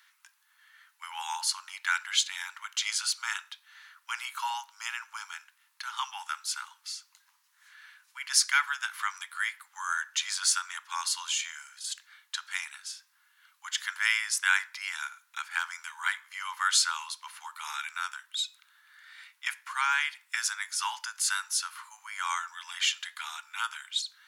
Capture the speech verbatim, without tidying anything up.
We will also need to understand what Jesus meant when he called men and women to humble themselves. We discover that from the Greek word Jesus and the apostles used, tapenes, which conveys the idea of having the right view of ourselves before God and others. If pride is an exalted sense of who we are in relation to God and others,